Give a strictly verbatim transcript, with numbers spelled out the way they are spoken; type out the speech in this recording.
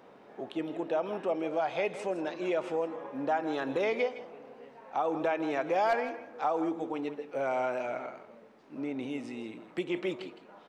Ukimkuta mtu amevaa headphone na earphone ndani ya ndege au ndani ya gari au yuko kwenye uh, nini hizi pikipiki